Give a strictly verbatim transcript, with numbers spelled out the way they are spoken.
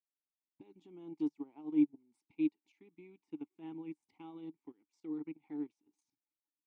Benjamin Disraeli once paid tribute to the family's talent for absorbing heresies.